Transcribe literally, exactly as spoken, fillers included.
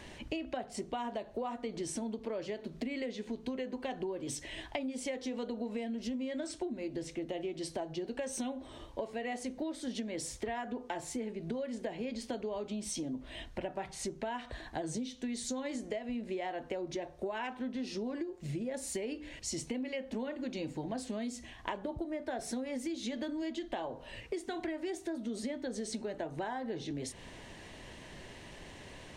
em participar da quarta edição do projeto Trilhas de Futuro Educadores. A iniciativa do governo de Minas, por meio da Secretaria de Estado de Educação, oferece cursos de mestrado a servidores da rede estadual de ensino. Para participar, as instituições devem enviar até o dia quatro de julho, via S E I, Sistema Eletrônico de Informações, a documentação exigida no edital. Estão previstas duzentas e cinquenta vagas de mestrado.